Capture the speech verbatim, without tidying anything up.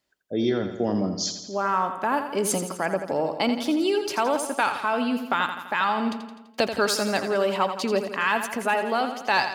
A year and four months. Wow, that is incredible. And can you tell us about how you fo- found the person that really helped you with ads? Because I loved that